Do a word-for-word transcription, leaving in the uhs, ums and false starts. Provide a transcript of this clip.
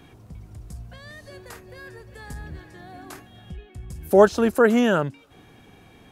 Fortunately for him,